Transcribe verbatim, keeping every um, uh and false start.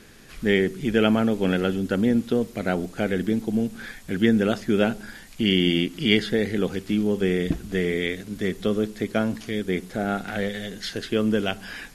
de ir de la mano con el ayuntamiento para buscar el bien común, el bien de la ciudad, y, y ese es el objetivo de, de, de todo este canje, de esta eh, sesión de la